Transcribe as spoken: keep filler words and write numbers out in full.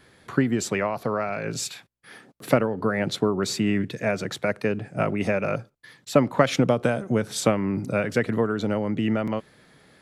previously authorized federal grants were received as expected. Uh, we had a, some question about that with some uh, executive orders and O M B memo.